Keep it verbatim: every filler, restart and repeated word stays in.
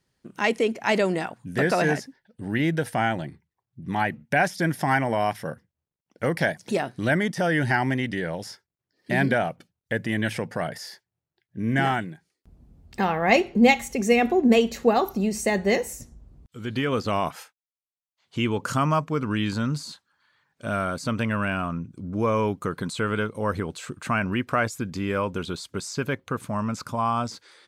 I think, I don't know. This but go is, ahead. Read the filing. My best and final offer. Okay. Yeah. Let me tell you how many deals mm-hmm. end up at the initial price. None. Yeah. All right. Next example, May twelfth, you said this. The deal is off. He will come up with reasons, uh, something around woke or conservative, or he will tr- try and reprice the deal. There's a specific performance clause